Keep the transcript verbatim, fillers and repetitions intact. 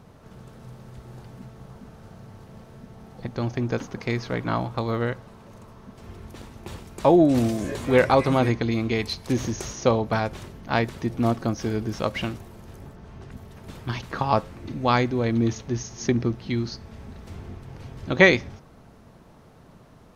I don't think that's the case right now, however. Oh, we're automatically engaged. This is so bad. I did not consider this option. My god, why do I miss these simple cues? Okay.